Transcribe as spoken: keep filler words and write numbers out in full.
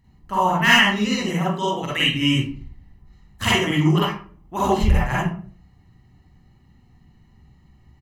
ก่อนหน้านี้ก็ยังทำตัวปกติดีใครจะไม่รู้ล่ะว่าเขาคิดแบบนั้น